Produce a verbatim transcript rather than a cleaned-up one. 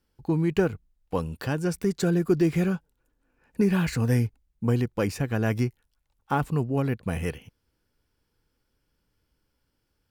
को मिटर पङ्खा जस्तै चलेको देखेर निराश हुँदै मैले पैसाका लागि आफ्नो वालेटमा हेरेँ।